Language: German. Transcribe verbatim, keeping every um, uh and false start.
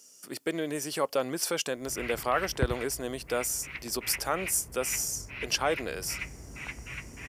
Ich bin mir nicht sicher, ob da ein Missverständnis in der Fragestellung ist, nämlich dass die Substanz das Entscheidende ist.